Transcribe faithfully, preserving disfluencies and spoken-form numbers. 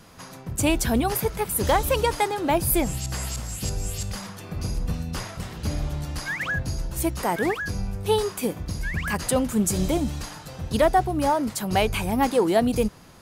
제 전용 세탁소가 생겼다는 말씀. 쇳가루, 페인트, 각종 분진 등 이러다 보면 정말 다양하게 오염이 된